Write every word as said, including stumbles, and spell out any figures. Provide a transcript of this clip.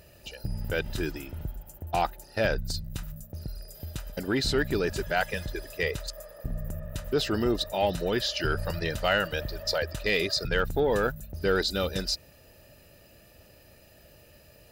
fed to the Acht heads and recirculates it back into the case. This removes all moisture from the environment inside the case, and therefore there is no insect.